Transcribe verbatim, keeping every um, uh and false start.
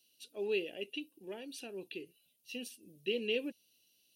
away, I think rhymes are okay since they never